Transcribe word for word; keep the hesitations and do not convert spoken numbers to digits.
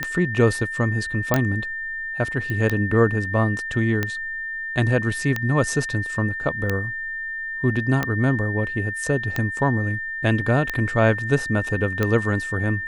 freed Joseph from his confinement, after he had endured his bonds two years, and had received no assistance from the cupbearer, who did not remember what he had said to him formerly, and God contrived this method of deliverance for him.